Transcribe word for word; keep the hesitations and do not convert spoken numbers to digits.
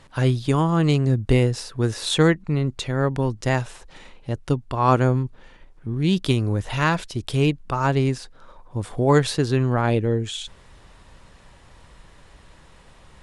a yawning abyss with certain and terrible death at the bottom, reeking with half-decayed bodies of horses and riders.